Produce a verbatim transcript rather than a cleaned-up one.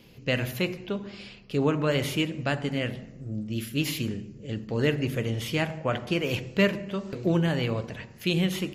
perfecto que, vuelvo a decir, va a tener difícil el poder diferenciar cualquier experto una de otra. Fíjense